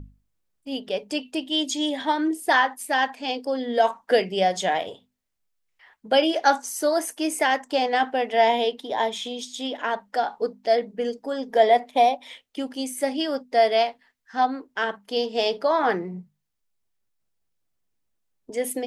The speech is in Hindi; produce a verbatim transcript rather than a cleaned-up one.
ठीक है, टिकटिकी जी हम साथ साथ हैं को लॉक कर दिया जाए। बड़ी अफसोस के साथ कहना पड़ रहा है कि आशीष जी आपका उत्तर बिल्कुल गलत है, क्योंकि सही उत्तर है हम आपके हैं कौन, जिसमें